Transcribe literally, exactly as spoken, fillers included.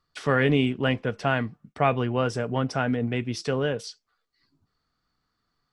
for any length of time, probably was at one time and maybe still is.